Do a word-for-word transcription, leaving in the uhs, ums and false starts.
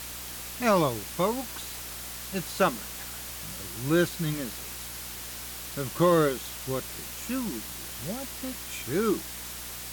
Hello, folks. It's summertime. The listening is easy. Of course, what to choose is what to choose.